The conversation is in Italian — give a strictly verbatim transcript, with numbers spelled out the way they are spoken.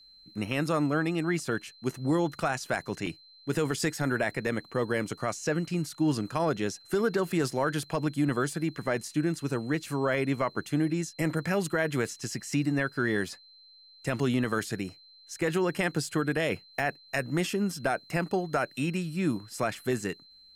in hands-on learning and research with world-class faculty. With over six hundred academic programs across seventeen schools and colleges, Philadelphia's largest public university provides students with a rich variety of opportunities and propels graduates to succeed in their careers. Temple University. Schedule a campus tour today at admissions dot temple dot e d u slash visit.